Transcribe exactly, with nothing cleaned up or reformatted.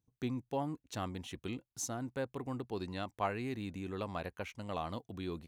ping pong ചാമ്പ്യൻഷിപ്പിൽ sandpaper കൊണ്ട് പൊതിഞ്ഞ പഴയ രീതിയിലുള്ള മരക്കഷണങ്ങളാണ് ഉപയോഗി